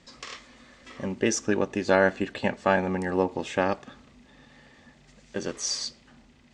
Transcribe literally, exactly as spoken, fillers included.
And basically what these are, if you can't find them in your local shop, is it's